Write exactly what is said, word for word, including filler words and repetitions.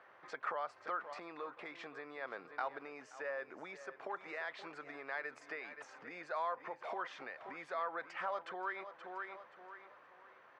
Across thirteen locations in Yemen, Albanese said, "We support the actions of the United States. These are proportionate. These are retaliatory